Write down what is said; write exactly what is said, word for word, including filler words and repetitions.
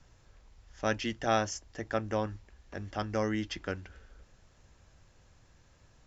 Fajitas Tekkadon and Tandoori Chicken